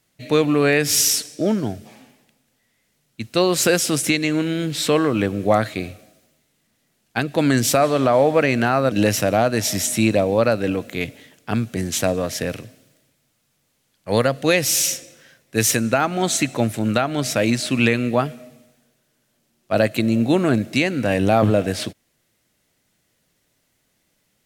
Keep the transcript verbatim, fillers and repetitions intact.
El pueblo es uno y todos esos tienen un solo lenguaje. Han comenzado la obra y nada les hará desistir ahora de lo que han pensado hacer. Ahora pues, descendamos y confundamos ahí su lengua para que ninguno entienda el habla de su